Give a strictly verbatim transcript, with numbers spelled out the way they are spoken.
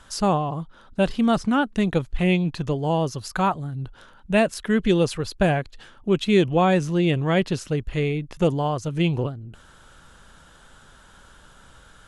saw that he must not think of paying to the laws of Scotland that scrupulous respect which he had wisely and righteously paid to the laws of England.